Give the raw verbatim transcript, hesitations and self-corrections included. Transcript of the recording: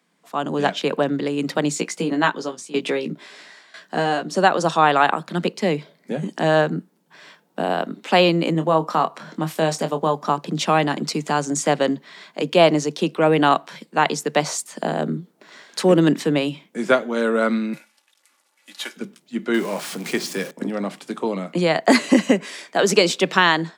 final was yeah. actually at Wembley in twenty sixteen, and that was obviously a dream. Um, so that was a highlight. Can I pick two? Yeah. Um, um, playing in the World Cup, my first ever World Cup in China in two thousand seven. Again, as a kid growing up, that is the best um, tournament for me. Is that where um, you took the, your boot off and kissed it when you ran off to the corner? Yeah. That was against Japan.